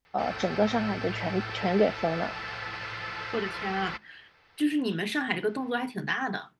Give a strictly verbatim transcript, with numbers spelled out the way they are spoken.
呃，整个上海就全全给封了。我的天啊，就是你们上海这个动作还挺大的。